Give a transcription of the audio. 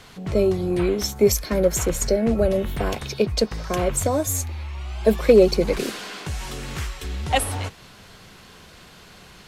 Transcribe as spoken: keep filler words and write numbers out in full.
they use this kind of system when in fact it deprives us of creativity.